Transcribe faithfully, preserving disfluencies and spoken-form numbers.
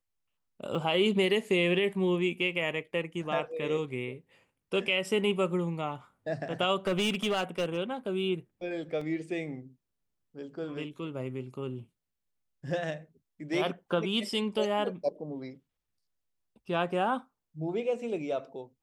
भाई मेरे favourite movie के कैरेक्टर की बात अरे करोगे तो कैसे नहीं पकड़ूंगा। बताओ, कबीर की बात कर रहे हो ना? कबीर। बिल्कुल कबीर सिंह। बिल्कुल बिल्कुल। बिल्कुल भाई बिल्कुल। यार देखिए कबीर कैसी सिंह तो कैसी यार। लगी आपको मूवी? क्या क्या। मूवी कैसी लगी आपको?